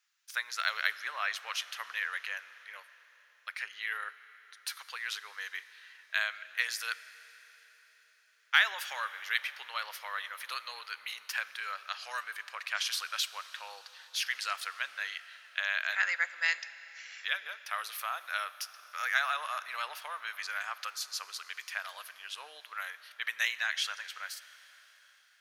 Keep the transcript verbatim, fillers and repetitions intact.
things that I, I realized watching Terminator again, you know, like a year, a couple of years ago maybe, um, is that I love horror movies, right? People know I love horror. You know, if you don't know that me and Tim do a, a horror movie podcast just like this one called Screams After Midnight. Uh, and highly recommend. Yeah, yeah, Tara's a fan. Uh, I, I, you know, I love horror movies, and I have done since I was like maybe ten, eleven years old. When I maybe nine actually, I think it's when I